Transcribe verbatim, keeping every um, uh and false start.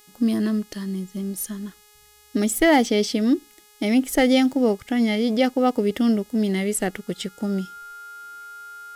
kumi ana mu ttaano ez'emisana. Mu kiseera kye kimu emikisa gy'enkuba okutonnya gijja kuba ku bitundu kumi na bisatu ku kikumi.